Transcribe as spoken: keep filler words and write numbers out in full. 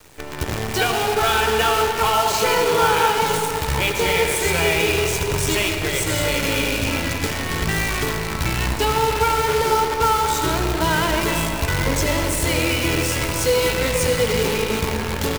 Don't run no caution lights. It just says Secret City. Don't run no caution lights. It just says Secret City.